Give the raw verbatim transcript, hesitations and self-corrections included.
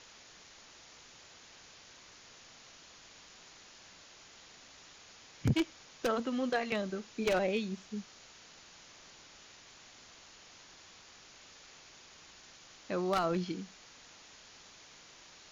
Todo mundo olhando. Pior é isso. É o auge.